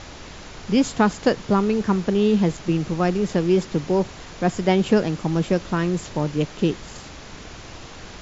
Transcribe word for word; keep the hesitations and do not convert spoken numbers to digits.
This trusted plumbing company has been providing service to both residential and commercial clients for decades.